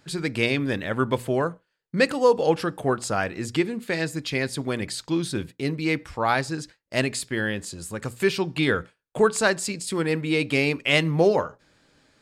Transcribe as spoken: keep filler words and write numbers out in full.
to the game than ever before, Michelob Ultra Courtside is giving fans the chance to win exclusive N B A prizes and experiences like official gear, courtside seats to an N B A game, and more.